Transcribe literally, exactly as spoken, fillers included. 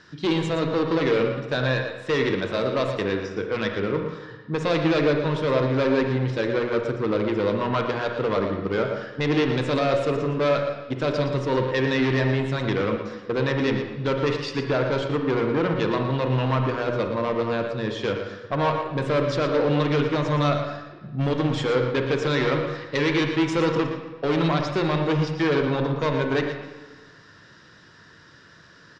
İki insan akıl akıla görüyorum. İki tane sevgili mesela, rastgele size örnek veriyorum. Mesela güzel güzel konuşuyorlar, güzel güzel giymişler, güzel güzel takılıyorlar, geziyorlar. Normal bir hayatları var gibi duruyor. Ne bileyim mesela sırtında gitar çantası olup evine yürüyen bir insan görüyorum. Ya da ne bileyim dört beş kişilik bir arkadaş grup görüyorum. Diyorum ki lan bunların normal bir hayat var, normal bir hayatını yaşıyor. Ama mesela dışarıda onları gördükten sonra modum düşüyor, depresyona giriyorum. Eve gelip bilgisayara oturup oyunumu açtığım anda hiçbir öyle bir modum kalmıyor. Direkt